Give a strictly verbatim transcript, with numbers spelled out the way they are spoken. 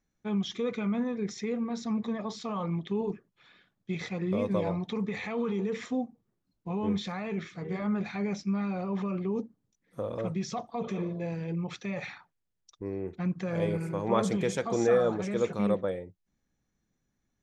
المشكلة كمان السير مثلا ممكن يأثر على الموتور، بيخليه اه يعني طبعا. الموتور بيحاول يلفه وهو مم. مش عارف، فبيعمل حاجة اسمها اوفرلود، اه. فبيسقط ال- المفتاح. مم. فأنت ايوه، فهم عشان برضه كده شكوا ان بتأثر هي على حاجات مشكله كتير. كهرباء يعني.